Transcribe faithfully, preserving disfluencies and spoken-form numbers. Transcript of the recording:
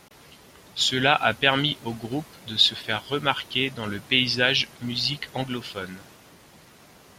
Cela a permis au groupe de se faire remarquer dans le paysage musique anglophone.